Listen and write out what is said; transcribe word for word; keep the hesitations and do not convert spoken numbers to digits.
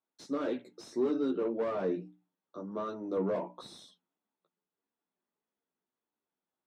Snake slithered away among the rocks.